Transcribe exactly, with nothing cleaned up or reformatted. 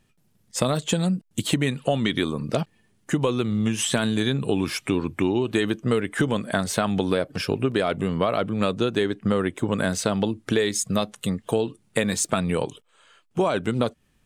Sanatçının iki bin on bir yılında Kübalı müzisyenlerin oluşturduğu David Murray Cuban Ensemble'la yapmış olduğu bir albüm var. Albümün adı David Murray Cuban Ensemble Plays Nat King Cole en Español. Bu albüm